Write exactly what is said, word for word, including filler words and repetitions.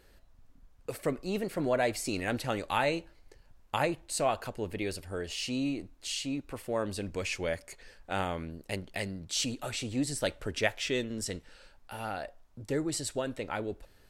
from even from what I've seen, and I'm telling you, I I saw a couple of videos of hers. She she performs in Bushwick, um, and and she oh she uses like projections, and uh, there was this one thing I will